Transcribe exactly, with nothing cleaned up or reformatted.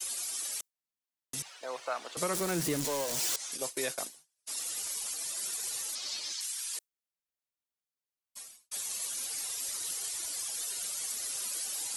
Me gustaba mucho, pero con el tiempo los fui dejando.